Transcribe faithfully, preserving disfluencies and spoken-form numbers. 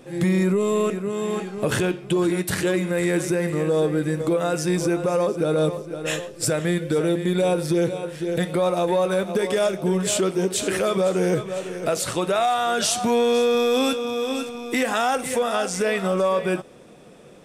بیرون. آخه دوید خیمه زین العابدین. گو عزیز برادرم زمین داره میلرزه، انگار عوالم دگرگون شده، چه خبره؟ از خودش بود این حرف از زین العابدین